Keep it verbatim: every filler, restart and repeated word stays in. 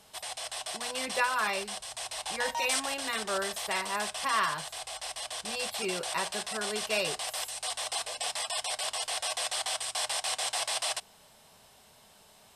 when you die, your family members that have passed meet you at the pearly gates.